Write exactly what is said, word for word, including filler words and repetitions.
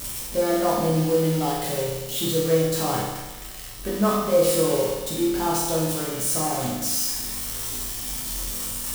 There are not many women like her, she's a rare type, but not therefore to be passed over in silence.